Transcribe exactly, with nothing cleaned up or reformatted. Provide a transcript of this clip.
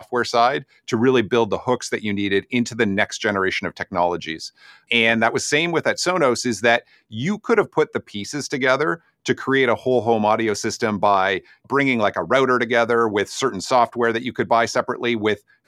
software side to really build the hooks that you needed into the next generation of technologies. And that was same with at Sonos, is that you could have put the pieces together to create a whole home audio system by bringing like a router together with certain software that you could buy separately with